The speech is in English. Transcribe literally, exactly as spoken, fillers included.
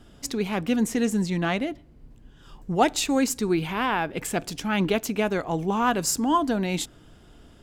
Do we have given Citizens United? What choice do we have except to try and get together a lot of small donations